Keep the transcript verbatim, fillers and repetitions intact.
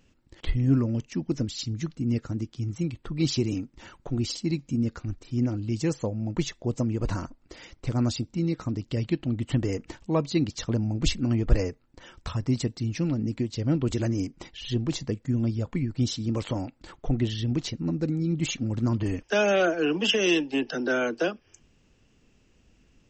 튜롱 주구점 심죽디네 칸디 긴징기 투긴 시링 공기 시릭디네 칸티나 레저 소몽부시 고점 여바타 대가나신 디네 칸디 개기 동기 춘배 랍징기 차례 몽부시 능 여버레 다대저 진중은 니교 제명 도지라니 림부치다 규응의 약부 유긴시 이머송 공기 림부치 남들 닝두식 모르는데 다 림부치 단다다